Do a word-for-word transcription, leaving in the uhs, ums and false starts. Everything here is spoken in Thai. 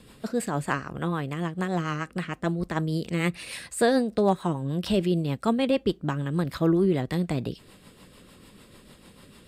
ก็คือสาวๆหน่อยน่ารักน่ารักนะคะตามูตามินะซึ่งตัวของเควินเนี่ยก็ไม่ได้ปิดบังนะเหมือนเขารู้อยู่แล้วตั้งแต่เด็ก